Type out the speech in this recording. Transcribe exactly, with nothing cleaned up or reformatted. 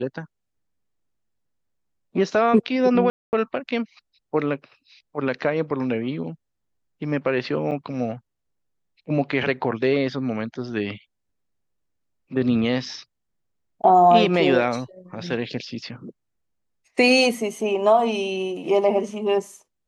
bicicleta. Y estaba aquí dando vueltas por el parque, por la, por la calle por donde vivo, y me pareció como, como que recordé esos momentos de, de niñez y Ay, me qué ayudaban a chévere. hacer ejercicio. Sí, sí, sí, ¿no? Y, y el ejercicio es